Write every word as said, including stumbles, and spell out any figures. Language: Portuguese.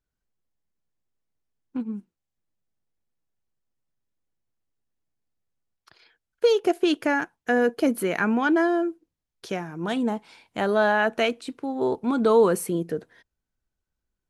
Uhum. Fica, fica. Ah, quer dizer, a Mona, que é a mãe, né? Ela até, tipo, mudou, assim, e tudo.